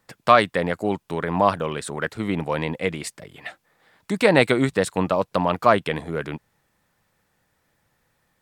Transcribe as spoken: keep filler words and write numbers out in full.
taiteen ja kulttuurin mahdollisuudet hyvinvoinnin edistäjinä? Kykeneekö yhteiskunta ottamaan kaiken hyödyn